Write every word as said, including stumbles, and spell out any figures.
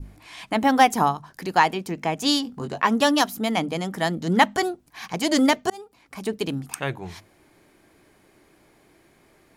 남편과 저 그리고 아들 둘까지 모두 안경이 없으면 안 되는 그런 눈 나쁜 아주 눈 나쁜 가족들입니다. 아이고.